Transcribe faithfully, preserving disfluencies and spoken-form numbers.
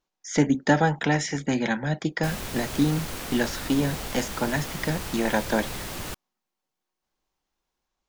Se dictaban clases de gramática, latín, filosofía, escolástica y oratoria.